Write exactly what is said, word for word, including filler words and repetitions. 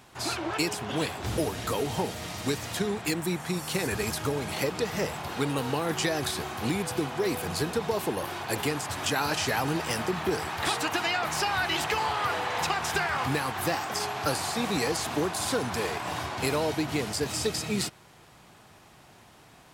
It's win or go home, with two M V P candidates going head-to-head when Lamar Jackson leads the Ravens into Buffalo against Josh Allen and the Bills. Cuts it to the outside. He's gone. Touchdown. Now that's a C B S Sports Sunday. It all begins at six Eastern.